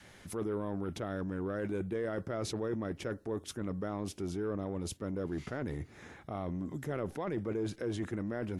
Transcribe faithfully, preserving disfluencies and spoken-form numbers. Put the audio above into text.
for their own retirement, right? The day I pass away, my checkbook's going to balance to zero, and I want to spend every penny. Um, kind of funny, but as, as you can imagine,